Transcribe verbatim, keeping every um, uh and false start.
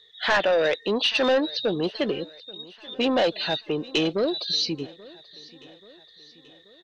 Had our instruments permitted it, we might have been able to see it.